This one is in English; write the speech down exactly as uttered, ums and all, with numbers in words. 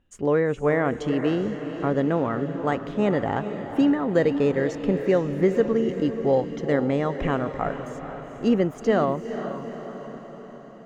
Lawyers wear on T V are the norm. Like Canada, female litigators can feel visibly equal to their male counterparts. Even still,